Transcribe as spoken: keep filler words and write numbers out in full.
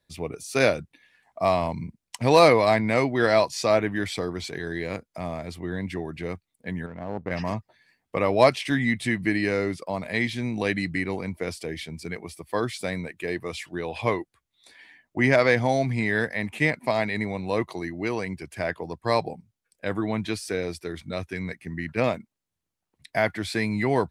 is what it said. Um, hello, I know we're outside of your service area uh, as we're in Georgia and you're in Alabama, but I watched your YouTube videos on Asian lady beetle infestations, and it was the first thing that gave us real hope. We have a home here and can't find anyone locally willing to tackle the problem. Everyone just says there's nothing that can be done. After seeing your